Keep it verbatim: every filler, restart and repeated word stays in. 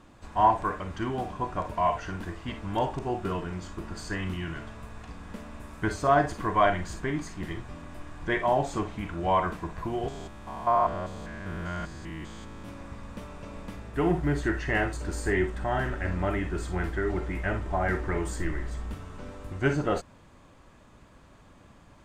offer a dual hookup option to heat multiple buildings with the same unit. Besides providing space heating, they also heat water for pools. Don't miss your chance to save time and money this winter with the Empire Pro Series. Visit us